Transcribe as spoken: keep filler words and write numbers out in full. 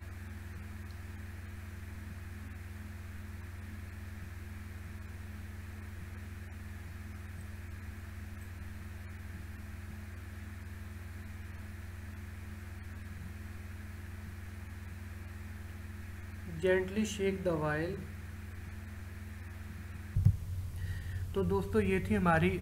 Gently shake the while. तो दोस्तों ये थी हमारी